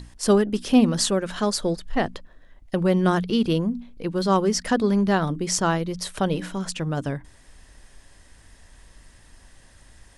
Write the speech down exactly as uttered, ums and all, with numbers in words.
so it became a sort of household pet, and when not eating, it was always cuddling down beside its funny foster mother.